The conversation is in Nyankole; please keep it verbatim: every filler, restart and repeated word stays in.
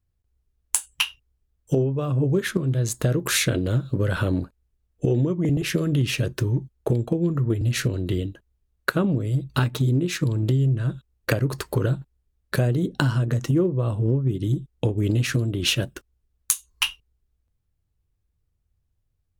Obubaaho bw'eshonda zitarikushushana buri hamwe. Obumwe bwine eshonda ishatu kwonka obundi bwine eshonda ina. Kamwe akiine eshonda ina karikutukura kari ahagati y'obubaaho bubiri obwine eshonda ishatu.